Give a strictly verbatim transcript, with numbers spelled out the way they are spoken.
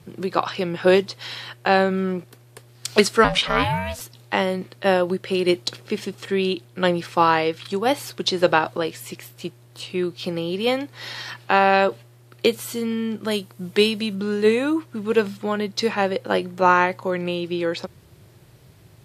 we got him hood. Um, it's from Shires, and uh, we paid it fifty-three ninety-five U S, which is about like sixty-two Canadian. Uh, it's in like baby blue. We would have wanted to have it like black or navy or something.